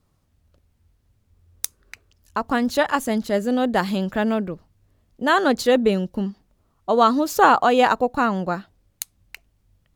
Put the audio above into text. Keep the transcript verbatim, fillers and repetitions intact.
Akwankyerɛ asɛnkyerɛdze no da henkra no do. N'ano kyerɛ benkum. Ɔwɔ ahosu a ɔyɛ akokɔangua.